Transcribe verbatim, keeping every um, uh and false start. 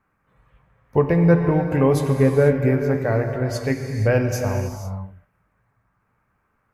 Putting the two close together gives a characteristic bell sound.